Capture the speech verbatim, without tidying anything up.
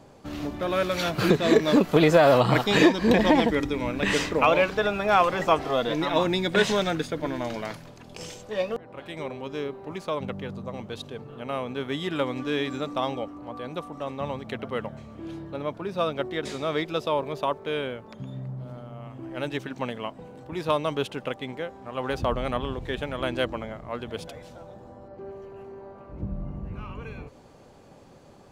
முட்டலாம் இல்லங்க புளி சாதம் இந்த ப்ரோகிராம் இப்ப எடுத்துக்கோங்க என்ன கெட்றோம் அவர் எடுத்துட்டு இருந்தாங்க அவரே சாப்பிட்டுவாரு அவர் நீங்க பேசும்போது நான் டிஸ்டர்ப் பண்ணனும் அவங்கள எங்க ட்ரெக்கிங் வரும்போது புளி சாதம் கட்டி எடுத்து தாங்க பெஸ்ட் ஏன்னா வந்து வெயில்ல வந்து இதுதான் தாங்கும் மத்த எந்த ஃபுட்டா இருந்தாலும் வந்து கெட்டு போய்டும் அந்த மாதிரி புளி சாதம் கட்டி எடுத்துனா வெயிட்லெஸ்ஸா இருக்கும் சாப்பிட்டு எனர்ஜி ஃபீல் பண்ணிக்கலாம் புளி சாதம் தான் பெஸ்ட் ட்ரெக்கிங்க்கு நல்லபடியா சாப்பிடுங்க நல்ல லொகேஷன் நல்லா என்ஜாய் பண்ணுங்க ஆல் தி பெஸ்ட்